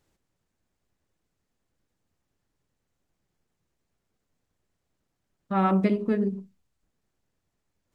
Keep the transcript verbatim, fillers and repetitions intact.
हाँ बिल्कुल।